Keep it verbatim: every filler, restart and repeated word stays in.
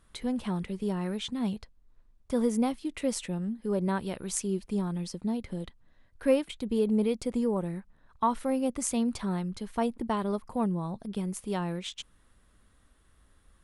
to encounter the Irish knight, till his nephew Tristram, who had not yet received the honours of knighthood, craved to be admitted to the order, offering at the same time to fight the Battle of Cornwall against the Irish.